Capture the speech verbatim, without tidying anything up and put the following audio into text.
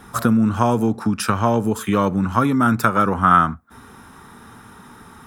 ساختمون‌ها و کوچه‌ها و خیابون‌های منطقه رو هم